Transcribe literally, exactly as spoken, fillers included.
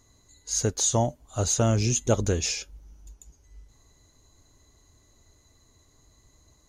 sept cents à Saint-Just-d'Ardèche